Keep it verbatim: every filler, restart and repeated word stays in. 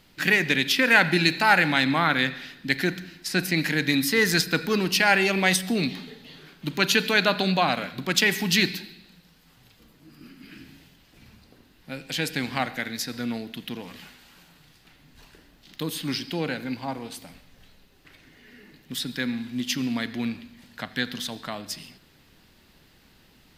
credere, ce reabilitare mai mare decât să-ți încredințeze stăpânul ce are el mai scump, după ce tu ai dat-o în bară, după ce ai fugit. Așa este un har care ni se dă nouă tuturor. Toți slujitorii avem harul ăsta. Nu suntem niciunul mai buni ca Petru sau ca alții.